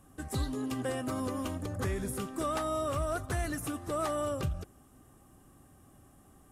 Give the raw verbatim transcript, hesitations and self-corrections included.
తెలుసుకో తెలుసుకో